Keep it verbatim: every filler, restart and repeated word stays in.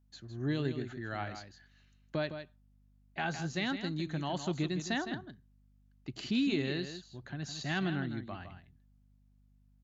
It's really good for your eyes. But as a xanthan, you can also get in salmon. The key is, what kind of salmon are you buying?